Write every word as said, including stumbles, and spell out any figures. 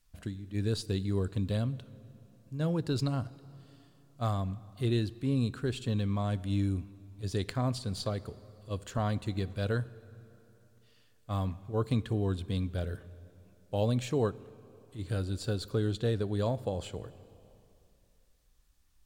after you do this that you are condemned? No, it does not. Um, it is being a Christian, in my view, is a constant cycle of trying to get better, um, working towards being better, falling short, because it says clear as day that we all fall short.